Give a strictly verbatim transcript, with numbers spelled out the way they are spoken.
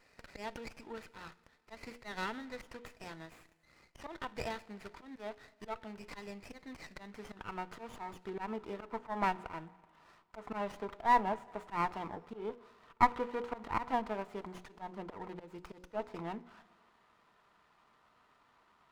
quer durch die U S A. Das ist der Rahmen des Stücks Ernest. Schon ab der ersten Sekunde locken die talentierten studentischen Amateurschauspieler mit ihrer Performance an. Das neue Stück Ernest, das Theater im O P, aufgeführt von theaterinteressierten Studenten der Universität Göttingen,